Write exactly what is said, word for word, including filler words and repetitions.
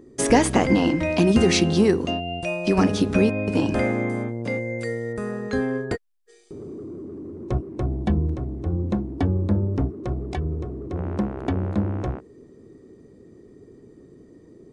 Discuss that name, and either should you, if you want to keep breathing.